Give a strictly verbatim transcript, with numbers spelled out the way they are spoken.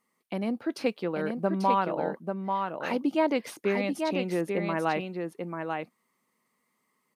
And in particular, and in the particular, model, the model, I began to experience began changes to experience in my life, changes in my life.